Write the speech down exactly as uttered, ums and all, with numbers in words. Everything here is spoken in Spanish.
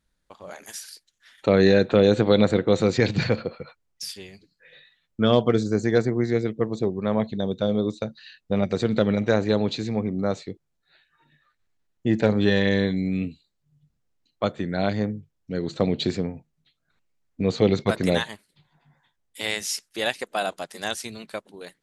jóvenes. Todavía, todavía se pueden hacer cosas, ¿cierto? Sí. No, pero si usted sigue así juicio, el cuerpo se vuelve una máquina. A mí también me gusta la natación y también antes hacía muchísimo gimnasio. Y también patinaje, me gusta muchísimo. No sueles patinar. Patinaje. Eh, si vieras que para patinar sí nunca pude.